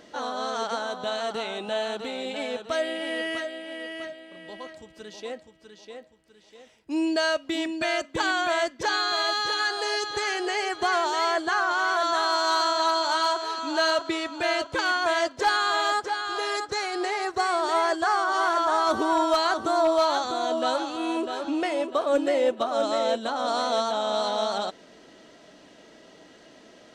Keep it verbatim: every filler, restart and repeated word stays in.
आदर नबी पर। बहुत खूबसूरत शेर, खूबसूरत शेर, नबी पे था जान देने वाला, नबी पे था जान देने वाला, हुआ दो आलम में बोने वाला।